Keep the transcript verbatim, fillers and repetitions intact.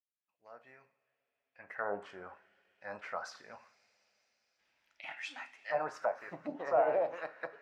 love you, encourage you, and trust you. And respect you. And respect you. Sorry.